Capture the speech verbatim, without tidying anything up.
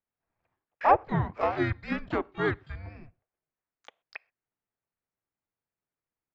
Apple a ebi interpret.